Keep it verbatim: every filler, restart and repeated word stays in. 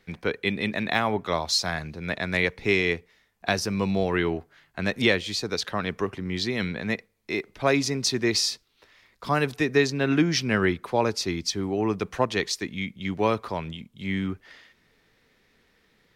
but in, in an hourglass sand, and they, and they appear as a memorial. And that, yeah, as you said, that's currently a Brooklyn museum, and it, it plays into this kind of, there's an illusionary quality to all of the projects that you, you work on. You, you